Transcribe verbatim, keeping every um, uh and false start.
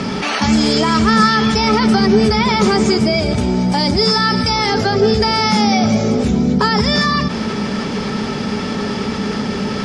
अल्लाह के बंदे हंस दे, अल्लाह के बंदे